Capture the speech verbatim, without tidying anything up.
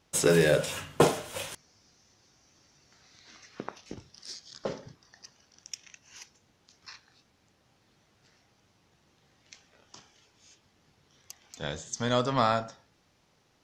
السريعات. Das ist mein Automat.